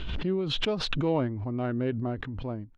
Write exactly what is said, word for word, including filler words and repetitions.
He was just going when I made my complaint.